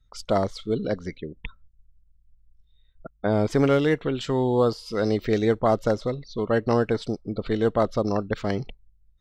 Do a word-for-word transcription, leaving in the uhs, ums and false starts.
stars will execute. Uh, similarly, it will show us any failure paths as well. So right now it is the failure paths are not defined.